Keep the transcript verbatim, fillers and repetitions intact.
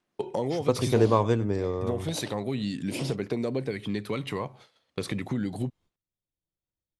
En Je gros, suis en pas fait, ce très qu'ils calé ont Marvel, mais ce qu'ils heu ont fait, c'est qu'en gros, ils le film s'appelle Thunderbolt avec une étoile, tu vois? Parce que du coup, le groupe